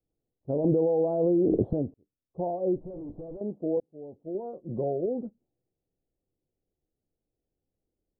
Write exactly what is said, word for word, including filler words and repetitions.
Tell them Bill O'Reilly sent you. Call eight seven seven, four four four, GOLD.